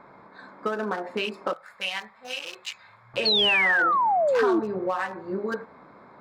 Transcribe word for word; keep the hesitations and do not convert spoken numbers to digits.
go to my Facebook fan page and tell me why you would